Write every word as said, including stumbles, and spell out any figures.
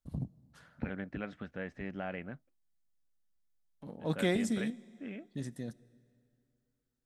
Realmente la respuesta de este es la arena. O- Ok, Está sí. siempre. Sí. Sí, sí tienes.